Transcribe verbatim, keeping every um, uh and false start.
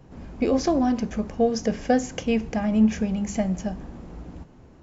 We also want to propose the first cave dining training centre